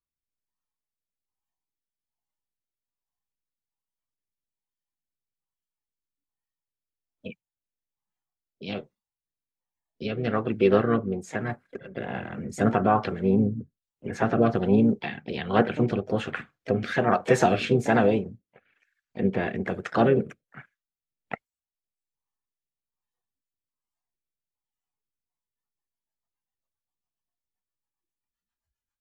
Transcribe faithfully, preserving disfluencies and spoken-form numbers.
يا يا ابني الراجل بيدرب من سنة ده من سنة أربعة وثمانين، من سنة أربعة وثمانين آه، يعني لغاية ألفين وتلتاشر. أنت متخيل تسعة وعشرين سنة باين؟ أنت أنت بتقارن.